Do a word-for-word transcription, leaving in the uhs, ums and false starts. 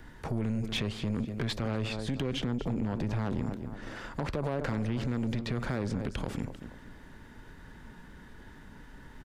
Polen, Tschechien und Österreich, Süddeutschland und Norditalien. Auch der Balkan, Griechenland und die Türkei sind betroffen.